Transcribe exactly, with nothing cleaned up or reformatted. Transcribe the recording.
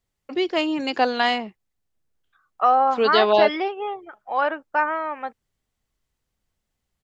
भी कहीं निकलना है? आ, हाँ फिरोजाबाद। चलेंगे। और कहाँ मतलब?